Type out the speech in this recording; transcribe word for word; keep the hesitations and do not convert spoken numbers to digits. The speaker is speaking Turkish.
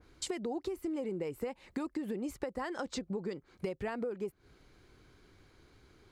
ve doğu kesimlerinde ise gökyüzü nispeten açık bugün. Deprem bölgesi